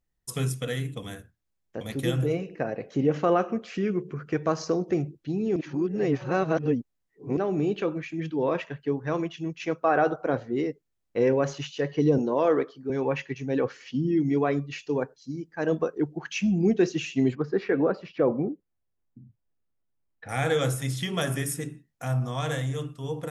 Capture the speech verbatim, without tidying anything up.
As coisas por aí, como é, Tá como é que tudo anda? bem, cara. Queria falar contigo, porque passou um tempinho, tudo, né? E finalmente alguns filmes do Oscar que eu realmente não tinha parado pra ver. É, eu assisti aquele Anora, que ganhou o Oscar de melhor filme, eu ainda estou aqui. Caramba, eu curti muito esses filmes. Você chegou a assistir algum? Cara, eu assisti, mas esse Anora aí eu tô